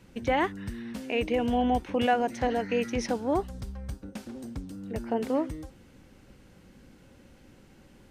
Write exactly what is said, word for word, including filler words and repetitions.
ये मु मो फूल गछ लगे सबू देखु